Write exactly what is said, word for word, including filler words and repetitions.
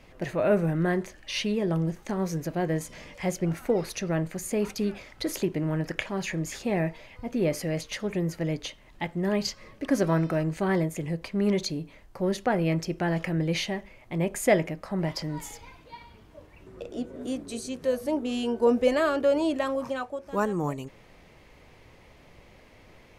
But for over a month, she, along with thousands of others, has been forced to run for safety, to sleep in one of the classrooms here at the S O S Children's Village at night because of ongoing violence in her community caused by the anti-Balaka militia and ex-Seleka combatants. One morning,